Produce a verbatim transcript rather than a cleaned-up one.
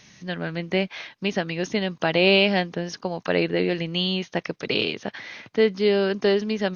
Normalmente mis amigos tienen pareja, entonces como para ir de violinista, qué pereza. Entonces yo, entonces mis amigos